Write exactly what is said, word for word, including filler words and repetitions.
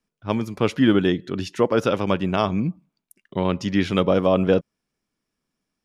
haben wir uns ein paar Spiele überlegt und ich droppe jetzt einfach mal die Namen und die, die schon dabei waren, werden